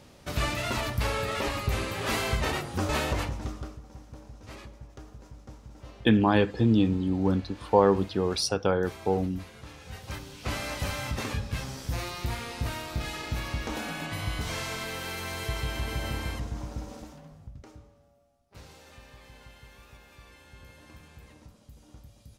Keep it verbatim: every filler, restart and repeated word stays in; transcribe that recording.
In my opinion, you went too far with your satire poem.